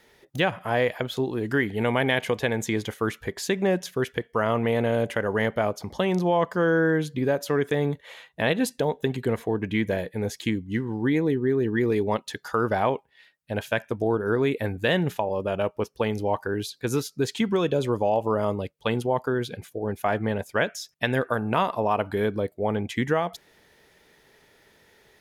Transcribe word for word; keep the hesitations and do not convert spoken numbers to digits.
Yeah, I absolutely agree. You know, my natural tendency is to first pick signets, first pick brown mana, try to ramp out some planeswalkers, do that sort of thing. And I just don't think you can afford to do that in this cube. You really, really, really want to curve out and affect the board early and then follow that up with planeswalkers, because this, this cube really does revolve around like planeswalkers and four and five mana threats. And there are not a lot of good like one and two drops.